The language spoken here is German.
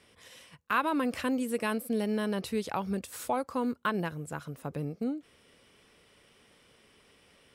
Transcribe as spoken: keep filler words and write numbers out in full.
Aber man kann diese ganzen Länder natürlich auch mit vollkommen anderen Sachen verbinden.